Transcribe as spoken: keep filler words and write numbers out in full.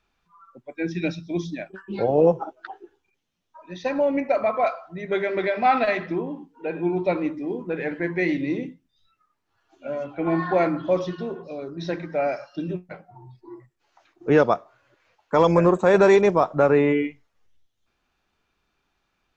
kompetensi dan seterusnya. Oh. Jadi saya mau minta Bapak di bagian-bagian mana itu dari urutan itu dari R P P ini kemampuan host itu bisa kita tunjukkan. Iya Pak. Kalau menurut saya dari ini Pak, dari